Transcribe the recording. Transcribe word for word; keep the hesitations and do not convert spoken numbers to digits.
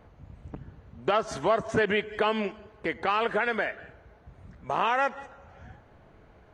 दस वर्ष से भी कम के कालखंड में भारत